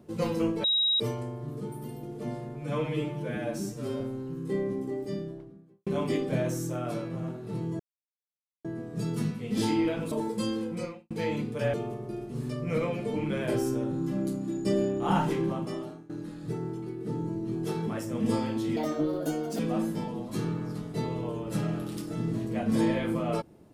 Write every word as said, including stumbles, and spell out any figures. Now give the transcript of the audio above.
Não tropeça, não me impeça, não me peça amar. Quem gira no sol não tem pressa, não começa a reclamar. Mas não ande lá fora, que a treva